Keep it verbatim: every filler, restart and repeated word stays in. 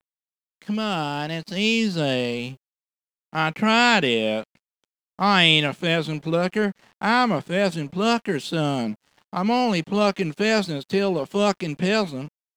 Come on, it's easy. I tried it. I ain't a pheasant plucker. I'm a pheasant plucker, son. I'm only plucking pheasants till the fucking peasant.